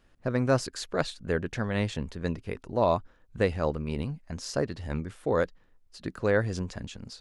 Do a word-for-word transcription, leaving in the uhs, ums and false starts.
Having thus expressed their determination to vindicate the law, they held a meeting and cited him before it to declare his intentions.